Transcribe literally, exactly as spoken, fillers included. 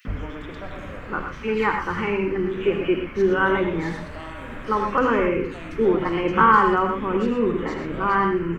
แบบไม่อยากจะให้มันเสียติดเชื้ออะไรเงี้ยเราก็เลยอยู่แต่ในบ้านแล้วพอยิ่งอยู่แต่ในบ้าน